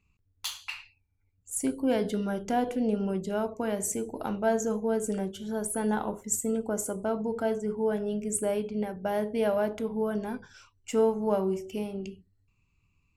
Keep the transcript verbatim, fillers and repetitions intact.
Siku ya Jumatatu ni mojawapo ya siku ambazo huwa zinachosha sana ofisini kwa sababu kazi huwa nyingi zaidi na baadhi ya watu huwa na uchovu wa wikendi.